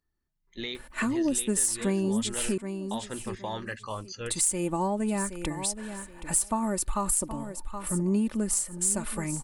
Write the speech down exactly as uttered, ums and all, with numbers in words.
Late, How his was this later years, strange Warner often case performed at concerts. to save all the actors as far as possible from needless suffering?